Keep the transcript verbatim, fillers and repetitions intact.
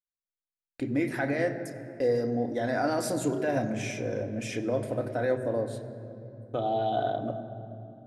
كمية حاجات. آه، م- يعني انا اصلا سوقتها، مش آه، مش اللي هو اتفرجت عليها وخلاص. ف